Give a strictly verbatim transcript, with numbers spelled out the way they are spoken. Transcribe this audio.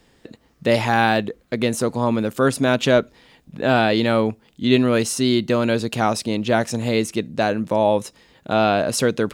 they had against Oklahoma in the first matchup. Uh, you know, you didn't really see Dylan Ozakowski and Jackson Hayes get that involved, uh, assert their